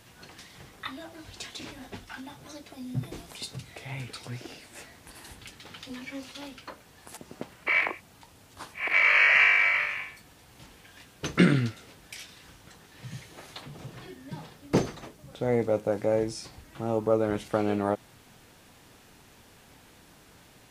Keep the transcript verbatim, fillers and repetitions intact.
I'm not really touching it. I'm not really playing it. I'm just... Okay, leave. I'm not trying to play. Sorry about that, guys. My little brother and his friend interrupted.